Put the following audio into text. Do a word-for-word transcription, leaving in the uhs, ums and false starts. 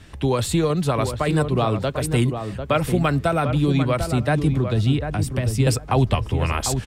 actuacions a l'espai natural de Castell per fomentar la biodiversitat i protegir espècies autòctones.